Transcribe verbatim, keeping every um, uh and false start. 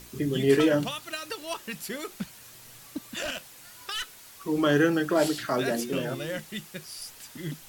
Di mandiri yang pop it out the water too รู้ไหมเรื่องนั้นกลายเป็นข่าวใหญ่ไปแล้ว